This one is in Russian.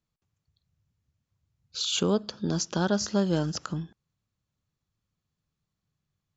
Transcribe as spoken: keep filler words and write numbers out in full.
счет на старославянском